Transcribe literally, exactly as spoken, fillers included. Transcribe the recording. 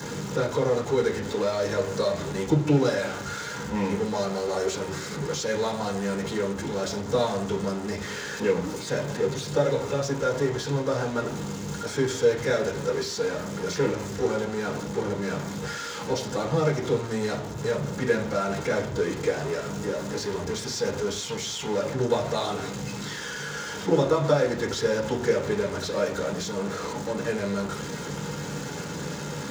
Tämä korona kuitenkin tulee aiheuttaa, niin kuin tulee, mm. niin kuin maailmanlaajuisen, jos ei laman, niin ainakin jonkinlaisen taantuman, niin Joo. se tietysti tarkoittaa sitä, että ihmisillä on vähemmän fyffejä käytettävissä ja, ja kyllä puhelimia, puhelimia ostetaan harkitummin ja, ja pidempään käyttöikään ja, ja, ja silloin tietysti se, että jos sulle luvataan luvataan päivityksiä ja tukea pidemmäksi aikaa, niin se on, on enemmän